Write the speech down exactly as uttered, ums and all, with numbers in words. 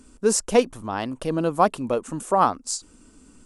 This cape of mine came in a Viking boat from France.